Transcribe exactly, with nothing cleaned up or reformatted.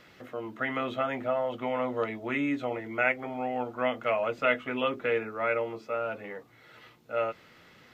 From Primo's Hunting Calls, going over a Wheeze on a Magnum Roar grunt call. It's actually located right on the side here. Uh,